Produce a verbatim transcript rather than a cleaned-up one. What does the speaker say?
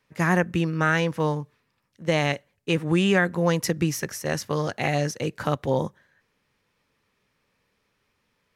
got to be mindful that if we are going to be successful as a couple,